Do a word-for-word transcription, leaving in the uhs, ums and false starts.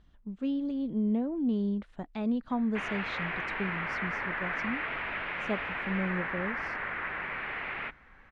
"Really no need for any conversation between us, Miss Le Breton," said the familiar voice.